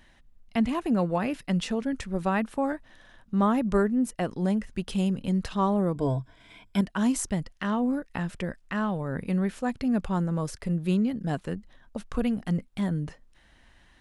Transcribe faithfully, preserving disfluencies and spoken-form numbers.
And having a wife and children to provide for, my burdens at length became intolerable, and I spent hour after hour in reflecting upon the most convenient method of putting an end.